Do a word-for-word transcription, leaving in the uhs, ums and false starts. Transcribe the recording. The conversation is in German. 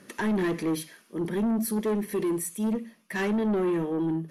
einheitlich und bringen zudem für den Stil keine Neuerungen.